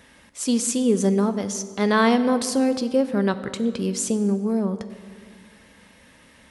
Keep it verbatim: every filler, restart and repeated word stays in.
Cece is a novice, and I am not sorry to give her an opportunity of seeing the world.